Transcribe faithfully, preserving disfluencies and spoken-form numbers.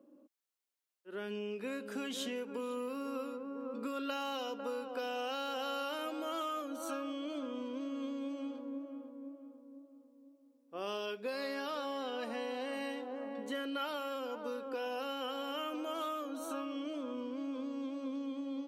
रंग खुशबू गुलाब का मौसम आ गया है, जनाब का